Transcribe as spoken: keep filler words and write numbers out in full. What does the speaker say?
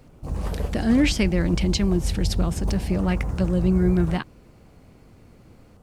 The owners say their intention was for Swelsa to feel like the living room of the